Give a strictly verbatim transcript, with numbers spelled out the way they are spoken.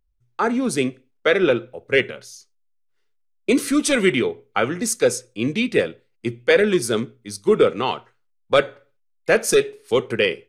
are using parallel operators. In future video, I will discuss in detail if parallelism is good or not. But that's it for today.